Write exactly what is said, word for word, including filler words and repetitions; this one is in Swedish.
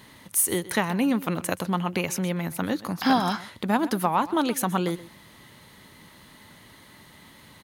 i träningen på något sätt, att man har det som gemensam utgångspunkt. Ja. Det behöver inte vara att man liksom har lite